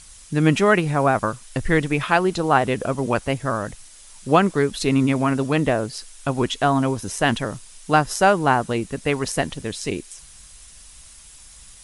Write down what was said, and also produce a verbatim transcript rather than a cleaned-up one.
The majority, however, appeared to be highly delighted over what they heard. One group standing near one of the windows, of which Eleanor was the center, laughed so loudly that they were sent to their seats.